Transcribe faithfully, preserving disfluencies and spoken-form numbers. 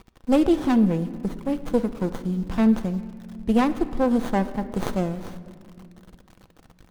Lady Henry, with great difficulty and panting, began to pull herself up the stairs.